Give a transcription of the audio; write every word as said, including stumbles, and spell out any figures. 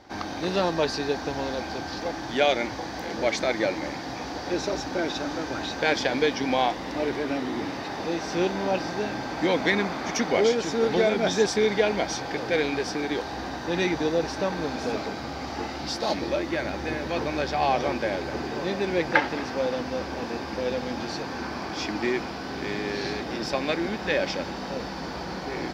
Ne zaman başlayacak tam olarak satışlar? Yarın başlar gelmeye. Esas Perşembe başlar. Perşembe, Cuma. Arife'den bugün. E, sığır mı var sizde? Yok, benim küçük var. Küçük. Sığır gelmez. Bize sığır gelmez. Kırklareli'nde sığır yok. Nereye gidiyorlar? İstanbul'a mı zaten? İstanbul'a genelde vatandaş ağırdan değerlendiriyor. Nedir beklentiniz bayramda, hani bayram öncesi? Şimdi e, insanlar ümitle yaşar. Evet.